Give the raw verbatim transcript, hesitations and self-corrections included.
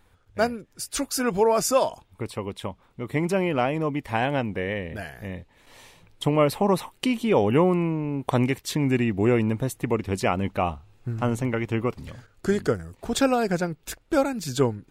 난 네. 스트록스를 보러 왔어. 그렇죠, 그렇죠. 굉장히 라인업이 다양한데 네. 네. 정말 서로 섞이기 어려운 관객층들이 모여있는 페스티벌이 되지 않을까 하는 음. 생각이 들거든요. 그러니까요. 코첼라의 가장 특별한 지점이